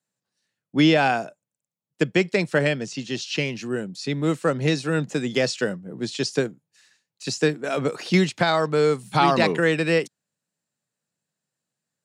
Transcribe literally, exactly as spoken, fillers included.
We, uh, the big thing for him is he just changed rooms. He moved from his room to the guest room. It was just a, just a, a huge power move. Power redecorated move. it.